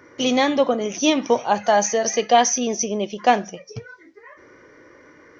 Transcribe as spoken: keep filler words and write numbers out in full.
declinando con el tiempo hasta hacerse casi insignificante.